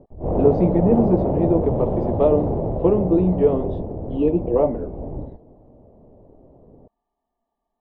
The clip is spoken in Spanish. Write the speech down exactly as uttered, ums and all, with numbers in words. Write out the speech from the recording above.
Los ingenieros de sonido que participaron fueron Glyn Johns y Eddie Kramer.